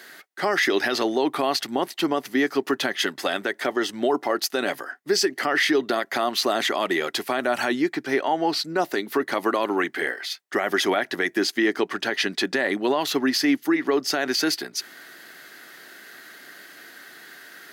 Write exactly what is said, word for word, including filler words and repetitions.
CarShield has a low-cost month-to-month vehicle protection plan that covers more parts than ever. Visit carshield.com slash audio to find out how you could pay almost nothing for covered auto repairs. Drivers who activate this vehicle protection today will also receive free roadside assistance.